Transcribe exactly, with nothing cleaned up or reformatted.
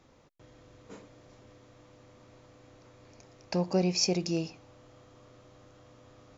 токарев сергей